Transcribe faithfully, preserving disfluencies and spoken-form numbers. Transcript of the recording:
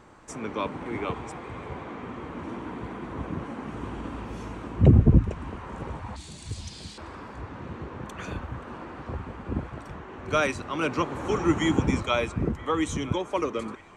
It's in the glob. Here we go. Guys, I'm gonna drop a full review of these guys very soon. Go follow them.